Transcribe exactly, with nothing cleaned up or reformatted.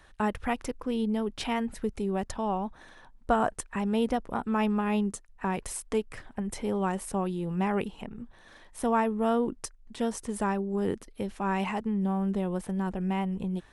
I had practically no chance with you at all, but I made up my mind I'd stick until I saw you marry him. So I wrote just as I would if I hadn't known there was another man in it.